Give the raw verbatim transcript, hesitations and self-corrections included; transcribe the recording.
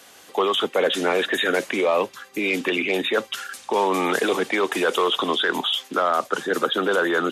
protocolos operacionales que se han activado y de inteligencia con el objetivo que ya todos conocemos, la preservación de la vida.